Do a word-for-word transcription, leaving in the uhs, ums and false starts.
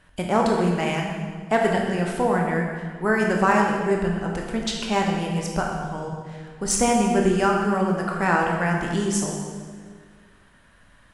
An elderly man, evidently a foreigner, wearing the violet ribbon of the French Academy in his buttonhole, was standing with a young girl in the crowd around the easel.